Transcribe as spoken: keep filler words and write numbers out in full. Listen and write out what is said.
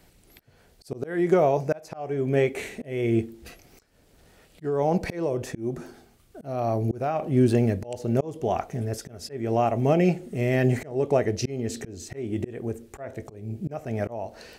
So there you go. That's how to make a your own payload tube uh, without using a balsa nose block, and that's going to save you a lot of money, and you're going to look like a genius because, hey, you did it with practically nothing at all.